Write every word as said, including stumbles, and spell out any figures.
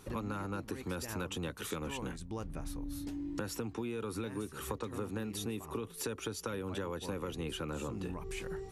Ona natychmiast naczynia krwionośne. Następuje rozległy krwotok wewnętrzny i wkrótce przestają działać najważniejsze narządy.